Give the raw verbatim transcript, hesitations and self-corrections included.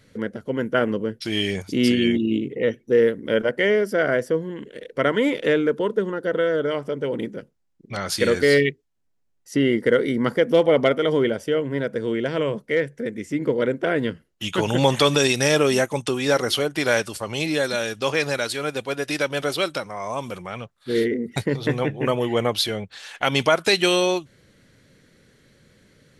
que me estás comentando, pues. Sí, sí. Y este, la verdad que, o sea, eso es un, eh, para mí el deporte es una carrera de verdad bastante bonita. Así Creo es. que sí, creo, y más que todo por la parte de la jubilación, mira, te jubilas a los, ¿qué es? Treinta y cinco, cuarenta años. Y con un montón de dinero, ya con tu vida resuelta y la de tu familia, y la de dos generaciones después de ti también resuelta. No, hombre, hermano. Sí. Es una, una muy buena opción. A mi parte, yo